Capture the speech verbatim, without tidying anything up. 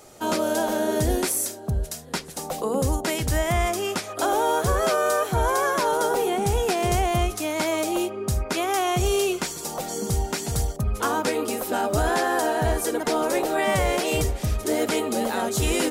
Hours. Oh, baby. Oh, oh, yeah, yeah, yeah, yeah. I'll bring you flowers in the pouring rain. Living without you